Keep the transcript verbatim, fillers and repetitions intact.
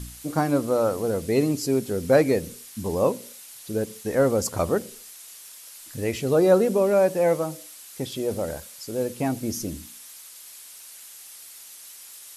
some kind of a, whether a bathing suit or a beged below, so that the erva is covered. So that it can't be seen.